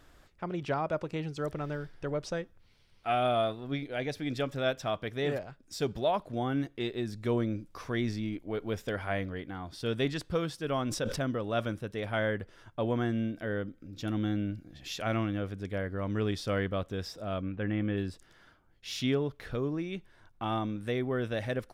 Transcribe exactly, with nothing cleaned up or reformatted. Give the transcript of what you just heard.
how many job applications are open on their, their website? Uh, we I guess we can jump to that topic. They have, yeah. So Block One is going crazy with, with their hiring right now. So they just posted on September eleventh that they hired a woman or gentleman. I don't know if it's a guy or girl. I'm really sorry about this. Um, their name is Sheil Coley. Um, they were the head of